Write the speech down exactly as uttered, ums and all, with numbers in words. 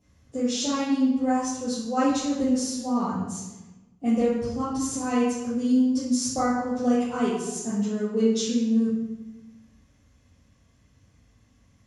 Their shining breast was whiter than a swan's, and their plump sides gleamed and sparkled like ice under a wintry moon.